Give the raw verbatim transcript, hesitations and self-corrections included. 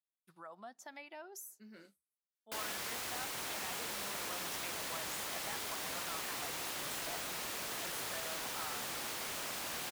Roma tomatoes mm-hmm. for your stuff, and I didn't know what Roma tomato was at that point. I don't know how I missed it. And so, um,